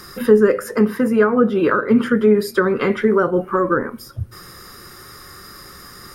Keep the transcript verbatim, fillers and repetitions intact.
Physics and physiology are introduced during entry-level programs.